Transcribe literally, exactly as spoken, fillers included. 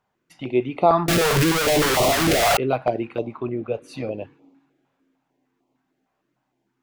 caratteristiche di campo rivelano la parità e la carica di coniugazione.